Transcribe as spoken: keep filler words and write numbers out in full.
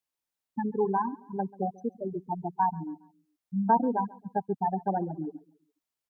S'enrolà a l'exèrcit del ducat de Parma, on va arribar a capità de cavalleria.